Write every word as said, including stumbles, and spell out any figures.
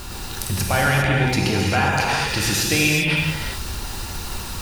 inspiring people to give back, to sustain